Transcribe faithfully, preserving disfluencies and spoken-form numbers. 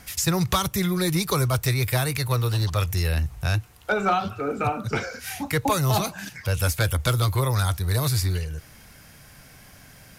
se non parti il lunedì con le batterie cariche quando devi partire, eh? Esatto, esatto. Che poi non so. Aspetta, aspetta, perdo ancora un attimo, vediamo se si vede.